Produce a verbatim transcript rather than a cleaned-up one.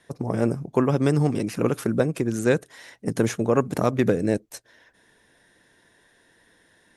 معينة، وكل واحد منهم يعني خلي بالك في البنك بالذات انت مش مجرد بتعبي بيانات.